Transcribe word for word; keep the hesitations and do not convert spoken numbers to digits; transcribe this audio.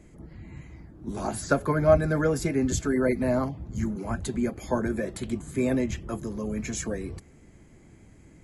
A lot of stuff going on in the real estate industry right now. You want to be a part of it. Take advantage of the low interest rate.